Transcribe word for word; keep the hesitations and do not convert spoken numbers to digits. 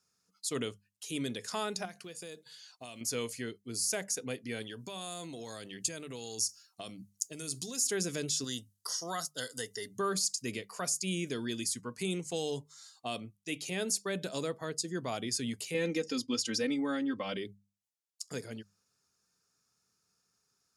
sort of came into contact with it. Um, so if it was sex, it might be on your bum or on your genitals. Um, and those blisters eventually crust, like they burst, they get crusty, they're really super painful. Um, they can spread to other parts of your body. So you can get those blisters anywhere on your body, like on your